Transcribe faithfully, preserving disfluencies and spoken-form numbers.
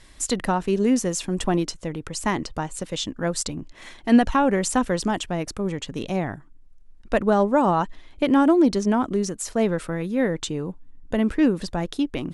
Roasted coffee loses from twenty to thirty percent by sufficient roasting, and the powder suffers much by exposure to the air. But while raw, it not only does not lose its flavor for a year or two, but improves by keeping.